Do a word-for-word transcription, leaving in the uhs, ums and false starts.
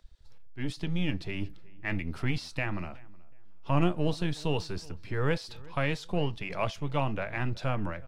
boost immunity, and increase stamina. Hana also sources the purest, highest quality ashwagandha and turmeric,